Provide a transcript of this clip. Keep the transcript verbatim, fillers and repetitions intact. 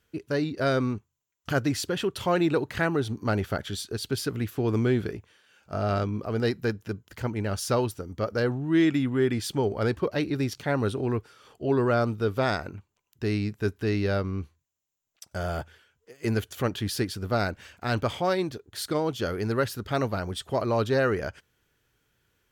they um, had these special tiny little cameras manufactured specifically for the movie. Um, I mean, they, they, the company now sells them, but they're really, really small. And they put eight of these cameras all all around the van, the the the um, uh, in the front two seats of the van, and behind ScarJo in the rest of the panel van, which is quite a large area.